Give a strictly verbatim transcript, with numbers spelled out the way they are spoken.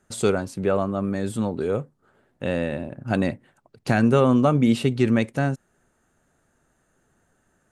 öğrencisi bir alandan mezun oluyor. Ee, hani kendi alanından bir işe girmekten